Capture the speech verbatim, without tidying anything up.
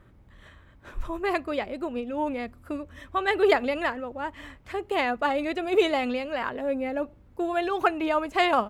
พ่อแม่กูอยากให้กูมีลูกไงคือพ่อแม่กูอยากเลี้ยงหลานบอกว่าถ้าแก่ไปก็จะไม่มีแรงเลี้ยงหลานแล้วอย่างเงี้ยแล้วกูเป็นลูกคนเดียวไม่ใช่หรอ